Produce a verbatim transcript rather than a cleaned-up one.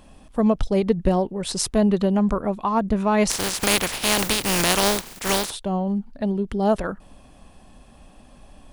From a plated belt were suspended a number of odd devices made of hand-beaten metal, drilled stone, and loop leather.